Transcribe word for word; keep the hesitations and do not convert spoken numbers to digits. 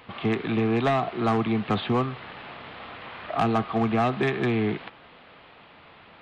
que le dé la, la orientación a la comunidad de, de